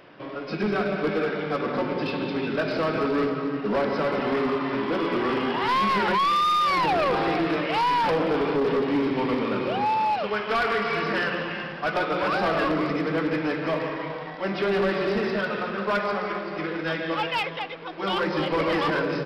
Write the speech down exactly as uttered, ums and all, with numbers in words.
And to do that, we're going to have a competition between the left side of the room, the right side of the room, and the middle of the room. Beautiful number level. So when Guy raises his hand, I'd like the left side of the room to give it everything they've got. When Johnny raises his hand, I'd like the right side of the room to give it everything they've got. Will raises both his hands.